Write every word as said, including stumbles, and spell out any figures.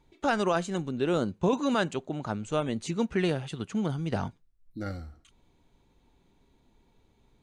판으로 하시는 분들은 버그만 조금 감수하면 지금 플레이 하셔도 충분합니다. 네.